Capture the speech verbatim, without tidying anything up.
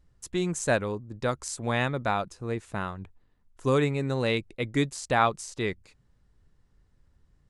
It's being settled, the ducks swam about till they found, floating in the lake, a good stout stick.